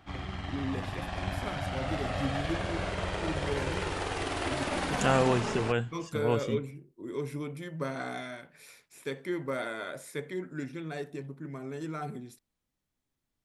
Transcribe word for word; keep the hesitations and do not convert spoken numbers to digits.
le les faire comme ça, c'est-à-dire les diviser pour, pour gérer. Ah oui, c'est vrai, Donc, c'est vrai euh, aussi. au- aujourd'hui, bah, c'est que, bah, c'est que le jeune a été un peu plus malin. Il a enregistré